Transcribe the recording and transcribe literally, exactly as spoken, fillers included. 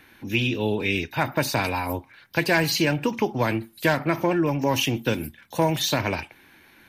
วี โอ เอ ภาคภาษาลาวกระจายเสียงทุกๆวันจากนครหลวงวอชิงตันของสหรัฐ